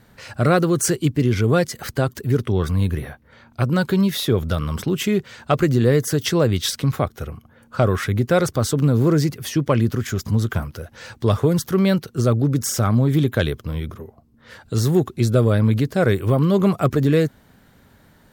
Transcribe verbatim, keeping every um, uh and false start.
Радоваться и переживать в такт виртуозной игре. Однако не все в данном случае определяется человеческим фактором. Хорошая гитара способна выразить всю палитру чувств музыканта. Плохой инструмент загубит самую великолепную игру. Звук, издаваемый гитарой, во многом определяет